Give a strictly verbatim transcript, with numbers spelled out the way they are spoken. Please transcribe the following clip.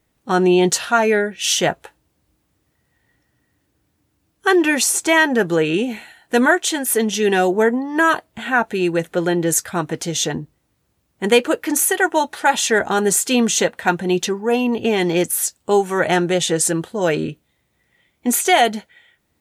on the entire ship. Understandably, the merchants in Juneau were not happy with Belinda's competition, and they put considerable pressure on the steamship company to rein in its over-ambitious employee. Instead,